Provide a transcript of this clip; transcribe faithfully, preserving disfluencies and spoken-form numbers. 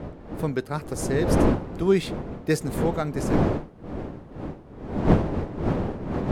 vom Betrachter selbst durch dessen Vorgang des